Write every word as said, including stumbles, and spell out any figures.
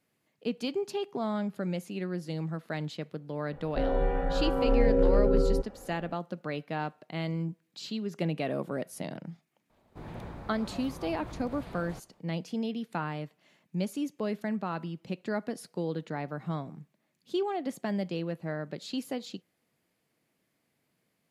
It didn't take long for Missy to resume her friendship with Laura Doyle. She figured Laura was just upset about the breakup, and she was going to get over it soon. On Tuesday, October first, nineteen eighty-five, Missy's boyfriend Bobby picked her up at school to drive her home. He wanted to spend the day with her, but she said she